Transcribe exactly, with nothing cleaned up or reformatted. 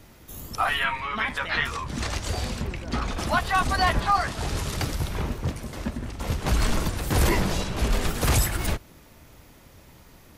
I am moving the payload. Watch out for that turret!